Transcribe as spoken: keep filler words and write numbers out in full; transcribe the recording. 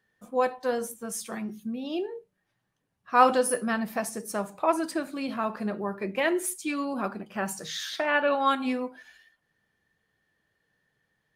What does the strength mean? How does it manifest itself positively? How can it work against you? How can it cast a shadow on you?